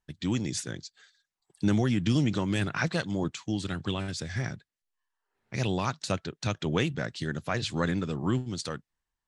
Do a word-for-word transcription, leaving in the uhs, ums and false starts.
like doing these things. And the more you do them, you go, man, I've got more tools than I realized I had. I got a lot tucked, tucked away back here. And if I just run into the room and start